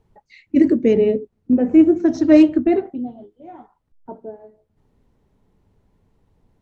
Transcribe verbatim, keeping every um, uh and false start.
இதுக்கு பேரு இந்த சிக்ஸ் ஹெச் ஃபைவ்க்கு பேரு பினல் இல்லையா? அப்ப